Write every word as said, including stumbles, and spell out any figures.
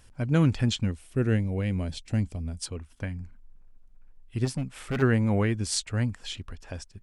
I've no intention of frittering away my strength on that sort of thing. It isn't frittering away the strength, she protested.